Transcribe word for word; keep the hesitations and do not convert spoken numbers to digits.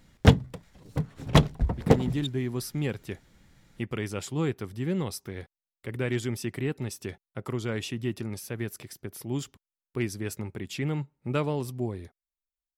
Только недель до его смерти. И произошло это в девяностые, когда режим секретности, окружающий деятельность советских спецслужб, по известным причинам давал сбои.